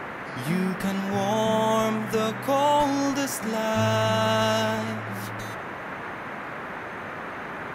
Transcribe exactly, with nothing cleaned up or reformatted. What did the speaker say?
You can warm the coldest life.